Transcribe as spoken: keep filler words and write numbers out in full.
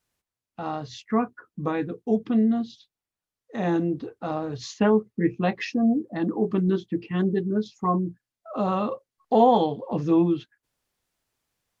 uh, struck by the openness and uh, self-reflection and openness to candidness from uh, all of those